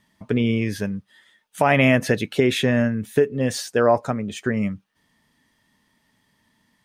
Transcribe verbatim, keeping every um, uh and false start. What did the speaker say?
companies and finance, education, fitness, they're all coming to Stream.